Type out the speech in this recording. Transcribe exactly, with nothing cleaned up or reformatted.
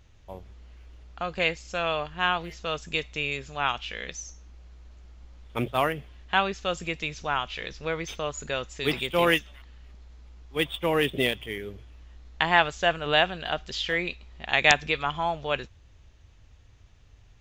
Oh, Okay, so how are we supposed to get these vouchers? I'm sorry? How are we supposed to get these vouchers? Where are we supposed to go to to Which get store is, these? which store is near to you? I have a seven eleven up the street. I got to get my homeboy to